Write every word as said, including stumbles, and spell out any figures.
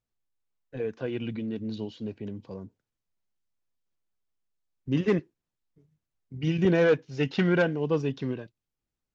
Evet, hayırlı günleriniz olsun efendim falan. Bildin. Bildin, evet. Zeki Müren. O da Zeki Müren.